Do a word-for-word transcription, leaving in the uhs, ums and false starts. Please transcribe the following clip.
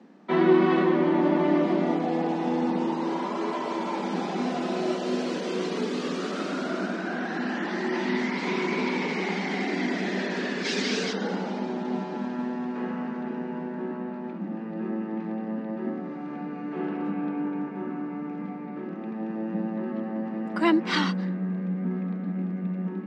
Grandpa.